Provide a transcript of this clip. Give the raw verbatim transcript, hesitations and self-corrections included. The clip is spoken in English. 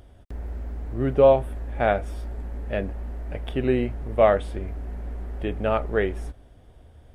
Rudolf Hasse and Achille Varzi did not race.